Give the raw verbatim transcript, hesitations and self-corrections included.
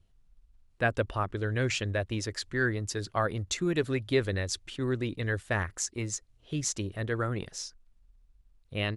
that the popular notion that these experiences are intuitively given as purely inner facts is hasty and erroneous. And